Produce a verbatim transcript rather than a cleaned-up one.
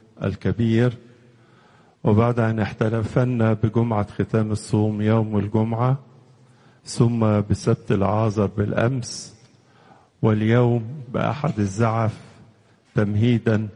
الكبير. وبعد أن احتفلنا بجمعة ختام الصوم يوم الجمعة، ثم بسبت العازر بالأمس، واليوم بأحد الزعف تمهيدا